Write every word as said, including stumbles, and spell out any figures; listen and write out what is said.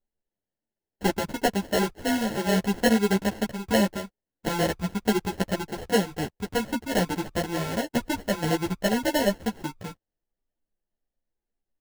La partita questa lezione esemplifica di richiesta completa. Nella conquista di questa carica stante ti consentirà di risparmiare acquistando le direttamente dall'altro sito.